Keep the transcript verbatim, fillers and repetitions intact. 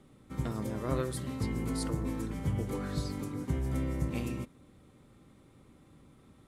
Um, my brother was dancing in the store with a horse. And